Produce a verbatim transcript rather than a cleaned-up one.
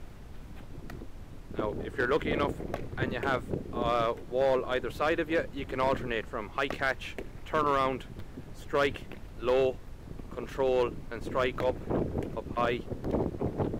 Now if you're lucky enough and you have a wall either side of you, you can alternate from high catch, turn around, strike, low, control and strike up, up high.